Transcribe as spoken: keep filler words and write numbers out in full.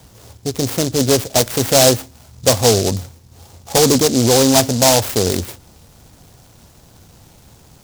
we can simply just exercise the hold. Holding it and rolling like a ball series.